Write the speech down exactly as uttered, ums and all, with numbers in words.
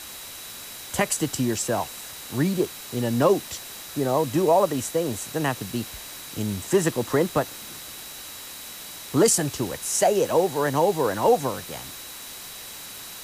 Text it to yourself. Read it in a note. You know, do all of these things. It doesn't have to be in physical print, but listen to it. Say it over and over and over again.